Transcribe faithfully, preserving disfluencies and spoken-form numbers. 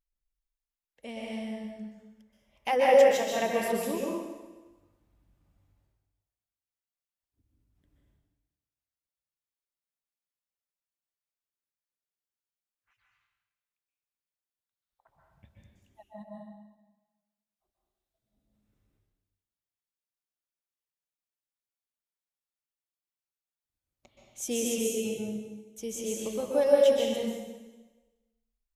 E, e allora ci facciamo fare questo giù? Sì, sì, sì, sì, sì, que- quello ci penso.